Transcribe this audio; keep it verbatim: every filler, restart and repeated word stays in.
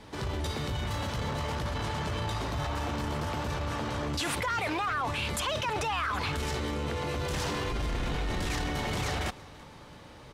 You've got him now! Take him down!